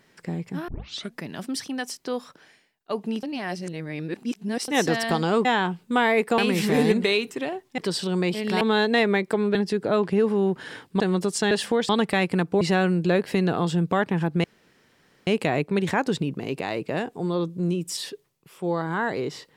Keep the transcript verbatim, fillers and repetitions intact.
kijken. Ah, zou kunnen. Of misschien dat ze toch ook niet... Ja, ze alleen maar in dat Ja, dat kan ook. Ja, maar ik kan even willen beteren. Ja, dat ze er een beetje klaar... Maar, nee, maar ik kan me natuurlijk ook heel veel... Want dat zijn dus voor mannen kijken naar porno. Die zouden het leuk vinden als hun partner gaat mee- meekijken. Maar die gaat dus niet meekijken. Omdat het niets voor haar is.